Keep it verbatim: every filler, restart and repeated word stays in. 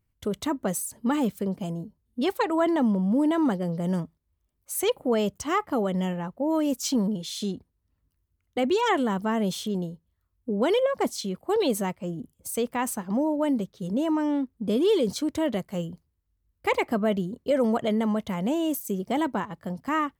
to tabbas mahaifinka ne ya faɗi wannan mummunan maganganun, sai kuwa ya taka wannan rago ya cinye shi. Ɗabi'ar labarin shi ne, wani lokaci ko me za ka yi sai ka samu wanda ke neman dalilin cutar da kai. Kada ka bari irin waɗannan mutane su yi galaba a kanka